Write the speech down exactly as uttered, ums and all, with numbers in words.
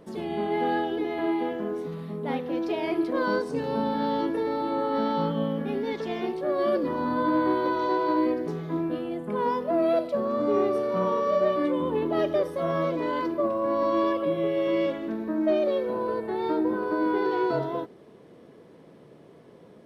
Stillness, like a gentle snow in the gentle night. He is come and joys, come and joy, like the sun at morning, filling all the world.